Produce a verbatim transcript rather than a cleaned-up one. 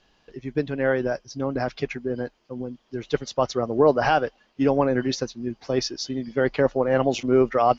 if you've been to an area that is known to have chytrid in it, and when there's different spots around the world that have it, you don't want to introduce that to new places. So you need to be very careful when animals are moved or objects